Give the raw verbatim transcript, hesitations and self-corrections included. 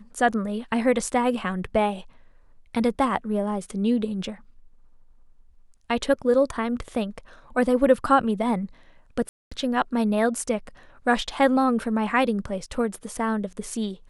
Suddenly, I heard a staghound bay, and at that realized a new danger. I took little time to think, or they would have caught me then, but snatching up my nailed stick, rushed headlong from my hiding place towards the sound of the sea.